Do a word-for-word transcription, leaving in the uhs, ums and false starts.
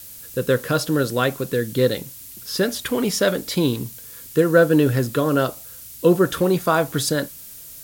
that their customers like what they're getting. Since twenty seventeen, their revenue has gone up over twenty-five percent.